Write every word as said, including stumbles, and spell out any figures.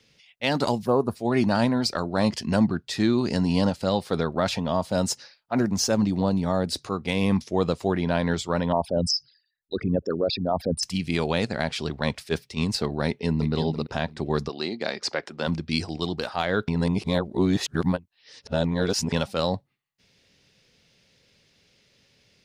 And although the 49ers are ranked number two in the N F L for their rushing offense, one hundred seventy-one yards per game for the 49ers running offense. Looking at their rushing offense D V O A, they're actually ranked fifteenth, so right in the middle of the pack toward the league. I expected them to be a little bit higher than the N F L.